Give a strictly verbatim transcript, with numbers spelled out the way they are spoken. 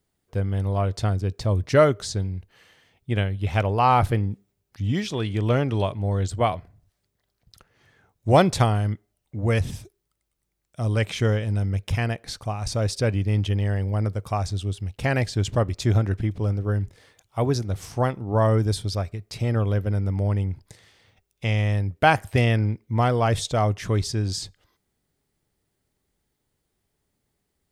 them, and a lot of times they'd tell jokes, and you know, you had a laugh, and usually you learned a lot more as well. One time with a lecturer in a mechanics class, I studied engineering. One of the classes was mechanics. There was probably two hundred people in the room. I was in the front row. This was like at ten or eleven in the morning. And back then, my lifestyle choices